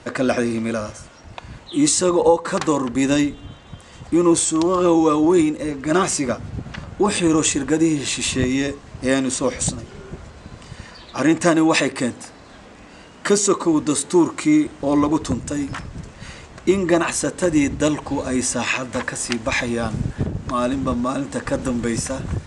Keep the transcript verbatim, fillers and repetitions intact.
ka laxday himiladaas isaga oo ka doorbiday inuu suuqa waaweyn ee ganacsiga u xiro shirkadihii shisheeye ee aanu soo xusnay arintani waxay keentay ka sokow dastuurkii oo lagu tuntay in ganacsatadii dalku ay saaxadda ka sii baxayaan maalinba maalinta ka dambaysa